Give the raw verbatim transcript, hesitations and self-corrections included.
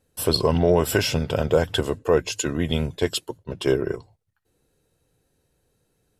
offers a more efficient and active approach to reading textbook material.